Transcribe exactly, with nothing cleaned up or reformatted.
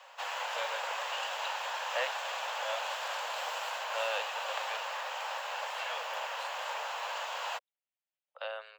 Sehr, sehr komisch. Echt? Ja. Äh, ich bin dafür. Dafür? Ähm,